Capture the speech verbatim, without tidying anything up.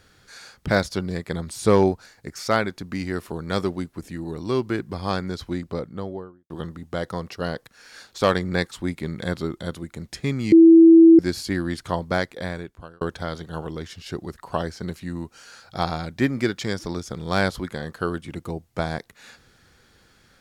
Pastor Nick, and I'm so excited to be here for another week with you. We're a little bit behind this week, but no worries. We're going to be back on track starting next week, and as a, as we continue this series called Back at It, prioritizing our relationship with Christ. And if you uh, didn't get a chance to listen last week, I encourage you to go back.